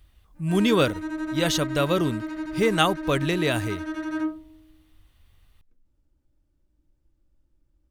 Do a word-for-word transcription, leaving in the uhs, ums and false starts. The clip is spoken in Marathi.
मुनिवर या शब्दावरून हे नाव पडलेले आहे.